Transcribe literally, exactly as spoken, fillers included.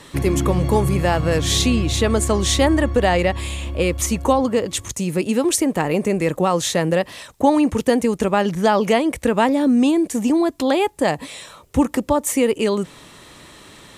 Temos como convidada X, chama-se Alexandra Pereira, é psicóloga desportiva e vamos tentar entender com a Alexandra quão importante é o trabalho de alguém que trabalha a mente de um atleta, porque pode ser ele